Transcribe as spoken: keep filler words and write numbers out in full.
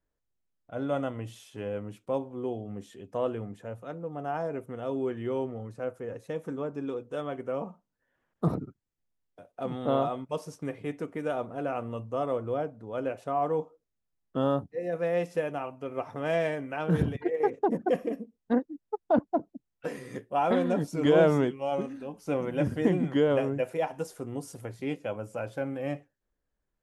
قال له انا مش مش بابلو ومش ايطالي ومش عارف. قال له ما انا عارف من اول يوم ومش عارف ايه، شايف الواد اللي قدامك ده اهو. قام اه. قام باصص ناحيته كده، قام قالع النضاره والواد وقالع شعره. اه. ايه يا باشا، انا عبد الرحمن عامل ايه؟ وعامل نفسه روسي جامد. برضه، اقسم بالله فيلم. ده, جامد. ده في احداث في النص فشيخه، بس عشان ايه؟